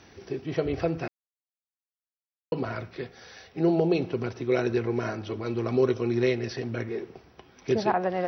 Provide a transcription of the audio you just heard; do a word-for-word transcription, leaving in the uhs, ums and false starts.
diciamo i fantasmi Marche, in un momento particolare del romanzo, quando l'amore con Irene sembra che, che, che, se, nella...